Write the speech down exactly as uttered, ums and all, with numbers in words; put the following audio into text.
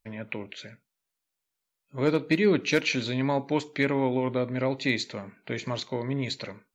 Турции. В этот период Черчилль занимал пост первого лорда Адмиралтейства, то есть морского министра.